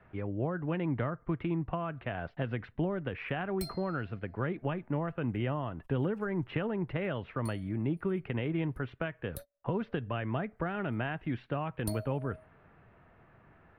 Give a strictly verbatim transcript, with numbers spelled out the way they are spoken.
The award-winning Dark Poutine podcast has explored the shadowy corners of the Great White North and beyond, delivering chilling tales from a uniquely Canadian perspective. Hosted by Mike Brown and Matthew Stockton with over